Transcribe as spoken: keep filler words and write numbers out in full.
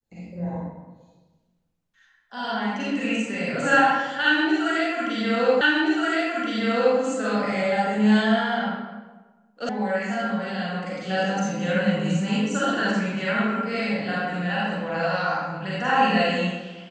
Es como, ay, qué triste. O sea, a mí me duele porque yo, a mí me duele porque yo justo eh, la tenía por esa novela, ¿no? Que aquí la transmitieron en Disney. Solo transmitieron, creo que la primera temporada completa y de ahí